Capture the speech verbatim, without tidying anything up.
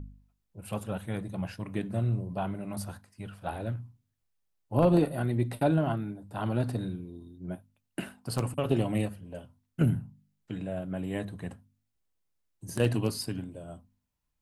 الفترة الأخيرة دي كان مشهور جدا وباع منه نسخ كتير في العالم. وهو بي يعني بيتكلم عن تعاملات الم- التصرفات اليومية في ال- في الماليات وكده. ازاي تبص لل-